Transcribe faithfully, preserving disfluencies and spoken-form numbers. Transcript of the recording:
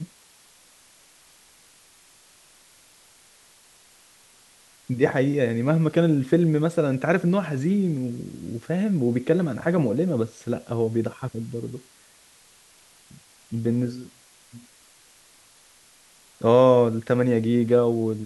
دي حقيقة، يعني مهما كان الفيلم مثلا انت عارف ان هو حزين و- وفاهم وبيتكلم عن حاجة مؤلمة، بس لا هو بيضحكك برضه. بالنسبة اه ال تمانية جيجا